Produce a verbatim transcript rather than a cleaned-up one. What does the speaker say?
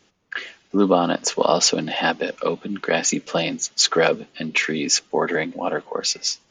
Bluebonnets will also inhabit open grassy plains, scrub, and trees bordering watercourses.